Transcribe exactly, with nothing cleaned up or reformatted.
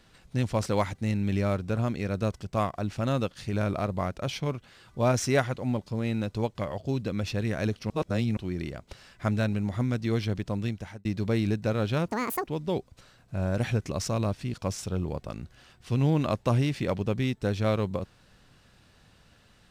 اثنين فاصلة واحد اثنين مليار درهم إيرادات قطاع الفنادق خلال أربعة أشهر، وسياحة أم القوين توقع عقود مشاريع إلكترونية تطويرية. حمدان بن محمد يوجه بتنظيم تحدي دبي للدراجات والضوء. رحلة الأصالة في قصر الوطن. فنون الطهي في أبو ظبي تجارب